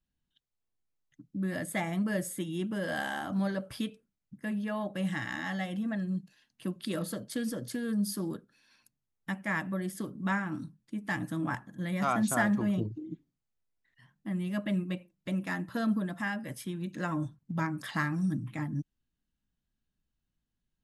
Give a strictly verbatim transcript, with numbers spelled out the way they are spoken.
เบื่อแสงเบื่อสีเบื่อมลพิษก็โยกไปหาอะไรที่มันเขียวๆสดชื่นสดชื่นสูดอากาศบริสุทธิ์บ้างที่ต่างจังหวัดระยะใช่ใช่สั้นๆถูกถูกก็อย่างนี้อันนี้ก็เป็นเป็นเป็นการเพิ่มคุณภาพกับชีวิตเราบางครั้งเหมือนกัน